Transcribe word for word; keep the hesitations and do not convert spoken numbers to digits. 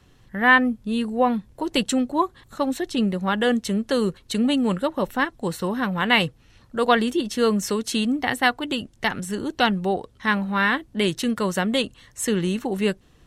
Ran Yiwang, quốc tịch Trung Quốc, không xuất trình được hóa đơn chứng từ chứng minh nguồn gốc hợp pháp của số hàng hóa này. Đội quản lý thị trường số chín đã ra quyết định tạm giữ toàn bộ hàng hóa để trưng cầu giám định, xử lý vụ việc.